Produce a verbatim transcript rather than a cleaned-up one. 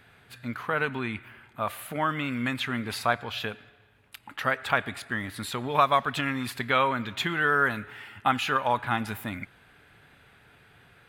incredibly uh, forming, mentoring, discipleship type experience. And so we'll have opportunities to go and to tutor and I'm sure all kinds of things.